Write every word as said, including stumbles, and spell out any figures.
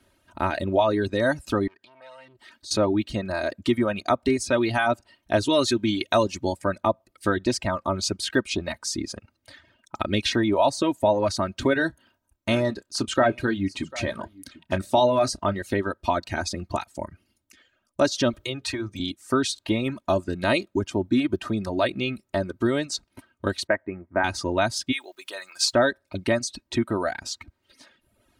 Uh, and while you're there, throw your email in so we can uh, give you any updates that we have, as well as you'll be eligible for an up for a discount on a subscription next season. Uh, make sure you also follow us on Twitter and subscribe to our YouTube channel, and follow us on your favorite podcasting platform. Let's jump into the first game of the night, which will be between the Lightning and the Bruins. We're expecting Vasilevsky will be getting the start against Tuukka Rask.